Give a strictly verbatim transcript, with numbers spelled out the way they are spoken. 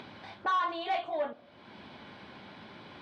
ตอนนี้เลยคุณ